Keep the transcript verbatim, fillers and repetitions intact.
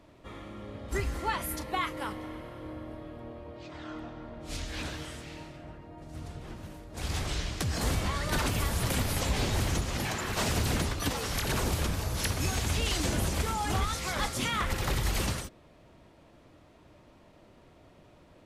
Request backup!